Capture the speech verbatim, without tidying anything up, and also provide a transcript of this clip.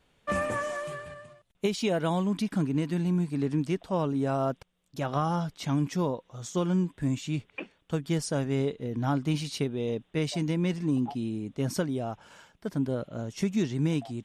에시아 라운루티 칸기네드 리뮤길레림디 톨야 야가 창조 솔은 편시 톱게사베 날데시 체베 페신데 메릴링기 덴설야 따탄다 최규 리메기